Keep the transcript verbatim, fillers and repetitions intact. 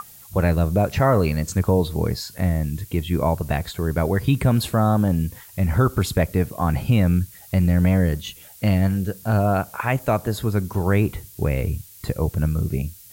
what I love about Charlie, and it's Nicole's voice, and gives you all the backstory about where he comes from and, and her perspective on him and their marriage. And uh, I thought this was a great way to open a movie.